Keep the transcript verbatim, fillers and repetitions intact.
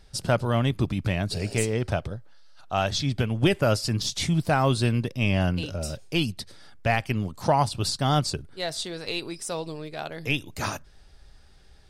It's Pepperoni Poopy Pants, a k a. Pepper. Uh, she's been with us since two thousand eight, back in La Crosse, Wisconsin. Yes, she was eight weeks old when we got her. Eight, God.